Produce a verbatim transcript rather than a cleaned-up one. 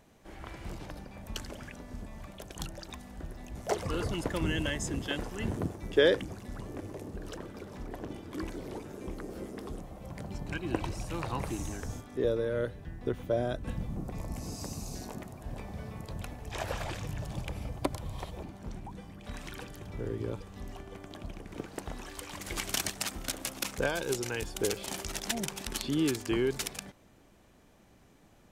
So this one's coming in nice and gently. Okay. These gutties are just so healthy in here. Yeah, they are. They're fat. There we go. That is a nice fish. Jeez, dude.